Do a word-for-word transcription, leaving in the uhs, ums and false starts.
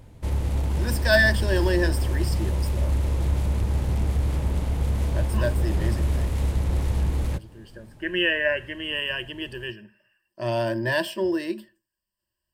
This guy actually only has three steals, though. That's that's the amazing thing. Give me a uh, give me a uh, give me a division. Uh, National League.